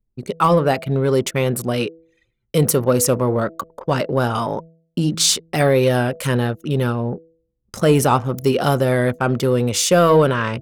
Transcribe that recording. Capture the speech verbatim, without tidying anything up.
You can, all of that can really translate into voiceover work quite well. Each area kind of, you know, plays off of the other. If I'm doing a show and I